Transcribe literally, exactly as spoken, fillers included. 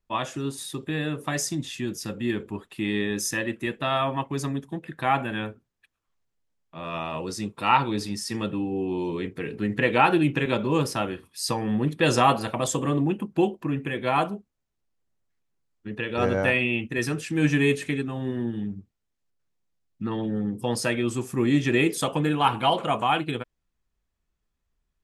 Eu acho super faz sentido, sabia? Porque C L T tá uma coisa muito complicada, né? Ah, os encargos em cima do, empre- do empregado e do empregador, sabe? São muito pesados. Acaba sobrando muito pouco para o empregado. O empregado É, tem trezentos mil direitos que ele não, não consegue usufruir direito. Só quando ele largar o trabalho que ele